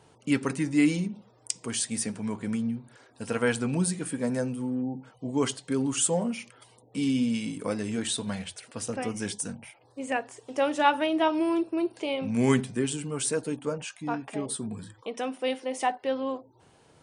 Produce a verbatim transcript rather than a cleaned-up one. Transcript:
E a partir de aí, depois segui sempre o meu caminho através da música, fui ganhando o gosto pelos sons e, olha, e hoje sou mestre, passado pois. todos estes anos. Exato. Então já vem de há muito, muito tempo. Muito, desde os meus sete, oito anos que, okay. que eu sou músico. Então foi influenciado pelo,